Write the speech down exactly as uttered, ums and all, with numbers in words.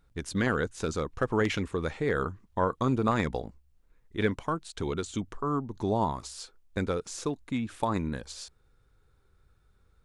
Its merits as a preparation for the hair are undeniable. It imparts to it a superb gloss and a silky fineness.